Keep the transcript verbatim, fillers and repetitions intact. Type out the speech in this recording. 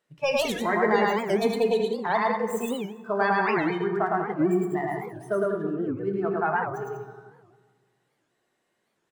Cases organizing education, advocacy, collaboration. We're talking about news message, social media, video conferencing.